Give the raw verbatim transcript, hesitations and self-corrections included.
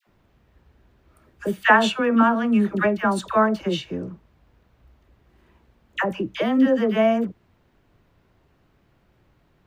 With fascial remodeling, you can break down scar tissue. At the end of the day,